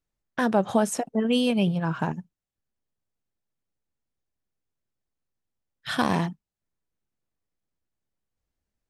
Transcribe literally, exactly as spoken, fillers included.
อ่าแบบ host family อะไรอย่างนี้เหรอคะค่ะ